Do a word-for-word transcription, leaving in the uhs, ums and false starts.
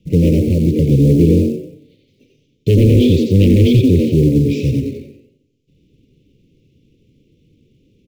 până la fabrica de mobile, devine și spune, nu știu fiul din biserică.